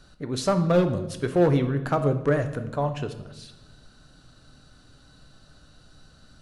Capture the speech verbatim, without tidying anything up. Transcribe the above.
It was some moments before he recovered breath and consciousness.